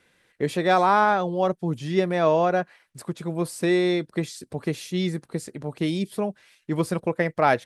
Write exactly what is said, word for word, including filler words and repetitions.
Eu chegar lá uma hora por dia, meia hora, discutir com você porque, porque X e porque, e porque Y, e você não colocar em prática.